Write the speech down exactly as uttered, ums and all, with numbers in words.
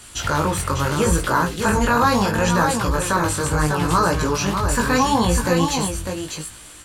русского языка, формирование гражданского самосознания молодежи, сохранение исторических